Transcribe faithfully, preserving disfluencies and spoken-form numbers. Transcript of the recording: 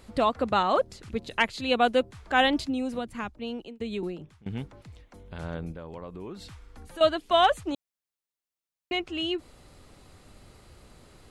talk about, which actually about the current news, what's happening in the U A E. Mm-hmm. And uh, what are those? So the first news, definitely